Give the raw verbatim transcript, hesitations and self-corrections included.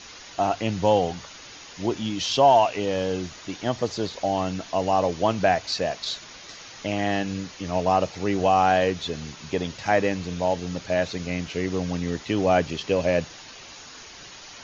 uh, in vogue, what you saw is the emphasis on a lot of one-back sets and, you know, a lot of three wides and getting tight ends involved in the passing game. So even when you were two wides, you still had